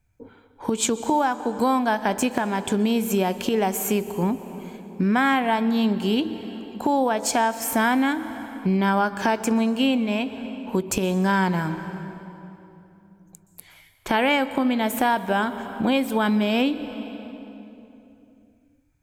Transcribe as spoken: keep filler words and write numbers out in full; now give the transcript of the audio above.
huchukua kugonga katika matumizi ya kila siku, mara nyingi kuwa chafu sana na wakati mwingine hutengana. Tarehe kumi na saba mwezi wa Mei